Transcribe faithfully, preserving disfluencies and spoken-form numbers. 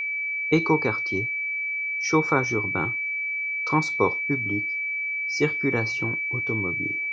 Écoquartier, chauffage urbain, transports publics, circulation automobile.